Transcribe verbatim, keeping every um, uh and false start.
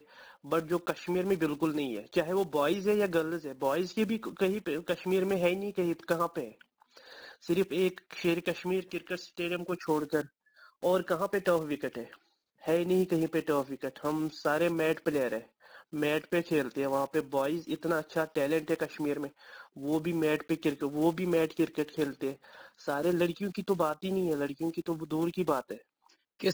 But जो कश्मीर में बिल्कुल नहीं है, चाहे वो बॉयज है या गर्ल्स है। बॉयज के भी कहीं पे कश्मीर में है ही नहीं, कहीं कहाँ पे है? सिर्फ एक शेर कश्मीर क्रिकेट स्टेडियम को छोड़कर और कहाँ पे टर्फ विकेट है? है ही नहीं कहीं पे टर्फ विकेट। हम सारे मैट प्लेयर है, मैट पे खेलते हैं। वहाँ पे बॉयज इतना अच्छा टैलेंट है कश्मीर में, वो भी मैट पे क्रिकेट वो भी मैट क्रिकेट खेलते हैं। सारे लड़कियों की तो बात ही नहीं है, लड़कियों की तो दूर की बात है।